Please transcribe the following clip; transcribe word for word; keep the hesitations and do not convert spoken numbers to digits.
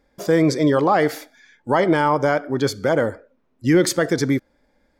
things in your life right now that were just better. You expect it to be